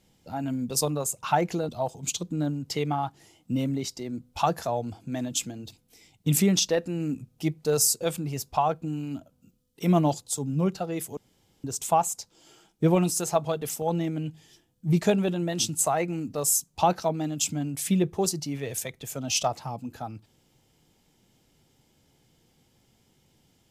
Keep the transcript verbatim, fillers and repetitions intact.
einem besonders heiklen und auch umstrittenen Thema, nämlich dem Parkraummanagement. In vielen Städten gibt es öffentliches Parken immer noch zum Nulltarif oder zumindest fast. Wir wollen uns deshalb heute vornehmen, wie können wir den Menschen zeigen, dass Parkraummanagement viele positive Effekte für eine Stadt haben kann.